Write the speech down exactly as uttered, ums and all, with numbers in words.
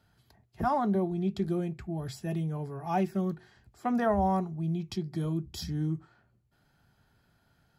Calendar, we need to go into our setting of our iPhone. From there on, we need to go to